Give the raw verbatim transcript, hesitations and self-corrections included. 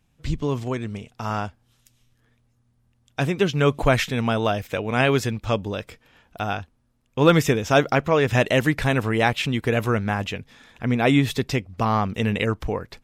People avoided me. Uh, I think there's no question in my life that when I was in public, uh, well, let me say this. I, I probably have had every kind of reaction you could ever imagine. I mean, I used to take bomb in an airport.